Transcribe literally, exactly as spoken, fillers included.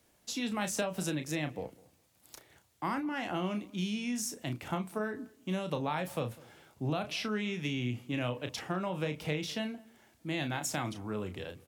Let's use myself as an example. On my own ease and comfort, you know, the life of luxury, the, you know, eternal vacation, man, that sounds really good.